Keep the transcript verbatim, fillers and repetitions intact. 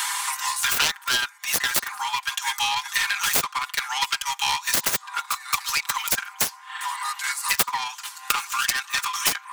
The fact that these guys can roll up into a ball and an isopod can roll up into a ball is a complete coincidence. It's called convergent evolution.